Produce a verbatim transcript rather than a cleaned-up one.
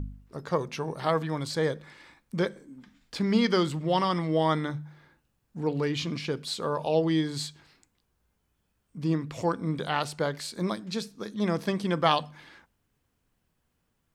a coach, or however you want to say it. That, to me, those one-on-one relationships are always the important aspects. And like, just, you know, thinking about